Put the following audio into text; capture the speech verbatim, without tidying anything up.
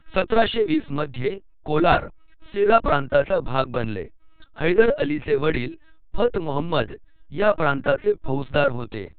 सतराशे वीस मध्ये कोलार सिरा प्रांताचा भाग बनले। हैदर अलीचे वडील फत मोहम्मद या प्रांताचे फौजदार होते।